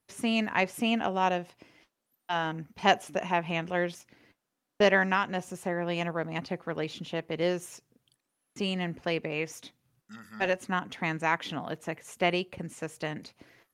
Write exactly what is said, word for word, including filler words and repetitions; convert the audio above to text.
seen I've seen a lot of um, pets that have handlers that are not necessarily in a romantic relationship. It is scene and play based, mm-hmm. but it's not transactional. It's a steady, consistent